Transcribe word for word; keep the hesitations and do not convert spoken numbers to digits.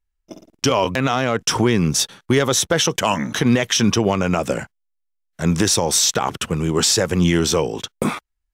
Dog and I are twins. We have a special tongue connection to one another. And this all stopped when we were seven years old.